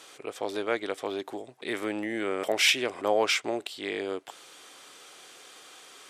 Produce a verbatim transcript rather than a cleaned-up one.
la force des vagues et la force des courants est venue euh, franchir l'enrochement qui est euh,